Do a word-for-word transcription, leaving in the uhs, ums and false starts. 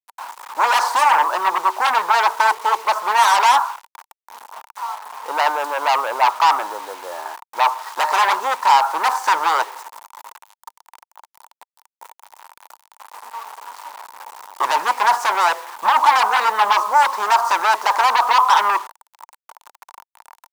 ويأسرهم انه بده يكون البويضة فات هيك بس بناء على الارقام. لكن لو لقيتها في نفس الريت اذا لقيت نفس الريت ممكن اقول انه مضبوط هي نفس الريت، لكن انا بتوقع انه